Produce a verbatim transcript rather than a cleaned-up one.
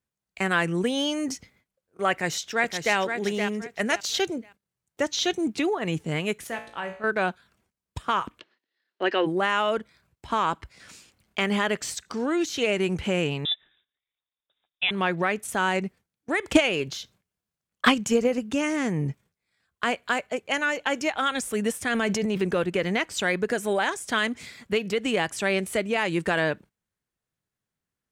and I leaned, like I stretched, like I out, stretched leaned, out, stretched and that out, shouldn't, that shouldn't do anything, except I heard a pop, like a loud pop, and had excruciating pain in my right side rib cage. I did it again. I, I, and I, I did, honestly, this time I didn't even go to get an x-ray, because the last time they did the x-ray and said, yeah, you've got a